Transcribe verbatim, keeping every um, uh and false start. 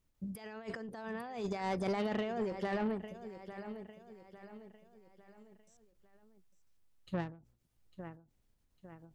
Ya no me he contado nada y ya, ya le agarré odio, claramente. Claro, claro, claro, claro.